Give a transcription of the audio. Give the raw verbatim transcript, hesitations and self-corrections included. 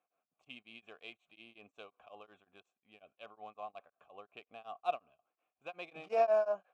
T Vs are H D, and so colors are just, you know, everyone's on like a color kick now. I don't know. Does that make it any sense? Yeah,